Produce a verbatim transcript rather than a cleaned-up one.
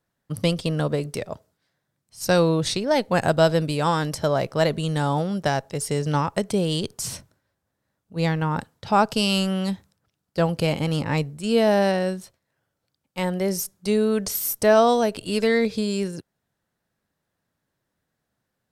I'm thinking no big deal. So she like went above and beyond to like let it be known that this is not a date. We are not talking. Don't get any ideas. And this dude still like either he's